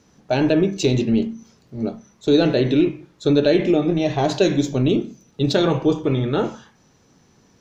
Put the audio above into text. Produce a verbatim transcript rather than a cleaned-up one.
Pandemic change me ஓகேங்களா. So இதுதான் title. So இந்த டைட்டில் வந்து நீங்கள் ஹேஷ்டேக் யூஸ் பண்ணி இன்ஸ்டாகிராம் போஸ்ட் பண்ணிங்கன்னா